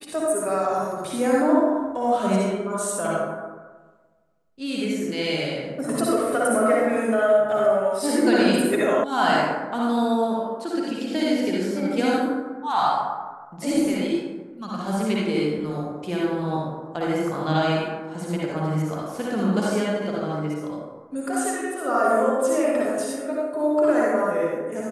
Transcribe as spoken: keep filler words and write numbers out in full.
一つがピアノを始めました。いいですね。ちょっと二つ真逆な、あの、趣味なんですけど。はい。あの、ちょっと聞きたいんですけど、そのピアノは、人生で、なんか初めてのピアノの、あれですか、習い始めた感じですか？それとも昔やってた感じですか？昔実は幼稚園から中学校くらいまでやっ